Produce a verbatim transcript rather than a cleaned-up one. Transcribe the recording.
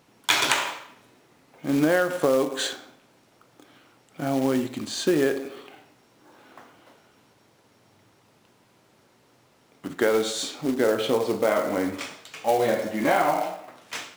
And there, folks, how well you can see it, we've got us, we've got ourselves a bat wing. All we have to do now